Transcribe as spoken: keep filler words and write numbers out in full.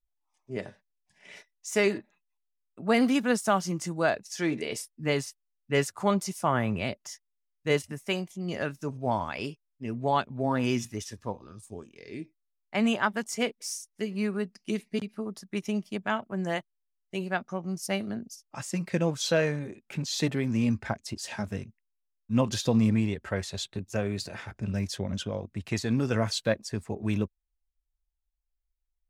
Yeah. So when people are starting to work through this, there's there's quantifying it. There's the thinking of the why. You know, why why is this a problem for you? Any other tips that you would give people to be thinking about when they're thinking about problem statements? I think, and also considering the impact it's having, not just on the immediate process, but those that happen later on as well. Because another aspect of what we look